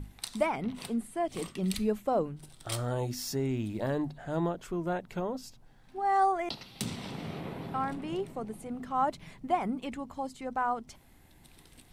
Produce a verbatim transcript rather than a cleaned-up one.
Then insert it into your phone. I see. And how much will that cost? Well, it's R M B for the SIM card. Then it will cost you about